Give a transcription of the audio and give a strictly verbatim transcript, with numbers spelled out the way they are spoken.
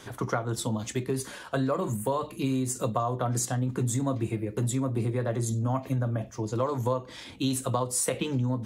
have to travel so much, because a lot of work is about understanding consumer behavior, consumer behavior that is not in the metros. A lot of work is about setting new